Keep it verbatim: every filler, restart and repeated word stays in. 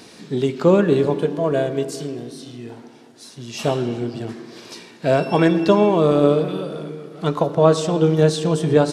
l'école et éventuellement la médecine, si, si Charles le veut bien. Euh, en même temps, euh, incorporation, domination, subversion,